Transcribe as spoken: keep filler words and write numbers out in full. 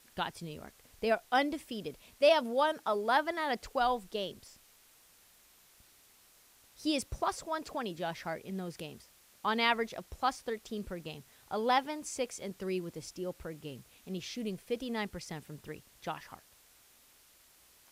got to New York. They are undefeated. They have won eleven out of twelve games. He is plus one twenty, Josh Hart, in those games. On average of plus thirteen per game. eleven, six, and three with a steal per game. And he's shooting fifty-nine percent from three. Josh Hart.